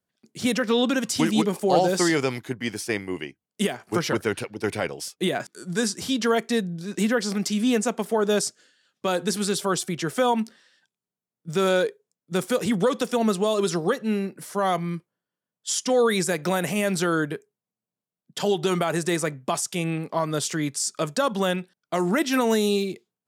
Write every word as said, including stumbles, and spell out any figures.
He had directed a little bit of a T V we, we, before all this. All three of them could be the same movie. Yeah, with, for sure. With their t- with their titles. Yeah, this he directed he directed some T V and stuff before this, but this was his first feature film. The the fil- he wrote the film as well. It was written from stories that Glenn Hansard told them about his days like busking on the streets of Dublin. Originally,